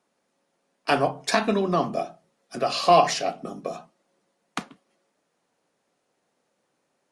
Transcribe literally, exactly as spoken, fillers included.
an octagonal number and a Harshad number.